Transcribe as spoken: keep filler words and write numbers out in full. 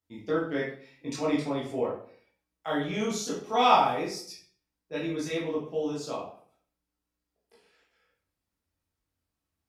third pick in twenty twenty-four. Are you surprised that he was able to pull this off?